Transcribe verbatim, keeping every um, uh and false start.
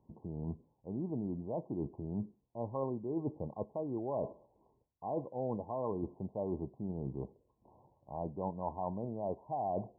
team and even the executive team at Harley-Davidson. I'll tell you what, I've owned Harleys since I was a teenager. I don't know how many I've had,